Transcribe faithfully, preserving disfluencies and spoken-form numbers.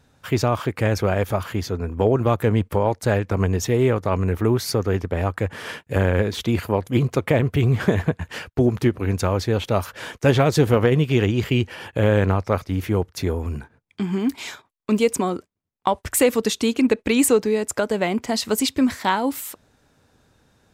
Sachen gegeben, so einfach in so einen Wohnwagen mit Vorzelt an einem See oder an einem Fluss oder in den Bergen. Äh, Stichwort Wintercamping boomt übrigens auch sehr stark. Das ist also für wenige Reiche äh, eine attraktive Option. Mhm. Und jetzt mal, abgesehen von den steigenden Preisen, die du jetzt gerade erwähnt hast, was ist beim Kauf